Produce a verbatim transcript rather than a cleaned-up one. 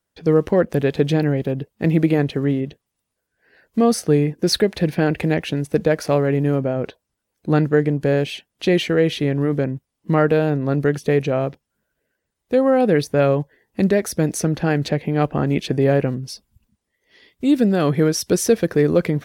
to the report that it had generated, and he began to read. Mostly, the script had found connections that Dex already knew about. Lundberg and Bish, Jay Shiraishi and Rubin, Marta and Lundberg's day job. There were others, though, and Dex spent some time checking up on each of the items. Even though he was specifically looking